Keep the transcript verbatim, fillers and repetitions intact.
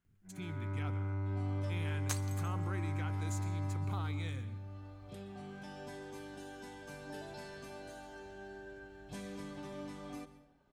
team together, and Tom Brady got this team to buy in.